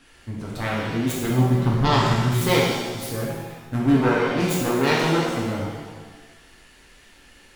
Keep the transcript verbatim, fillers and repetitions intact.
Think of time at least, they will become known and be safe, he said, and we will at least know where to look for them.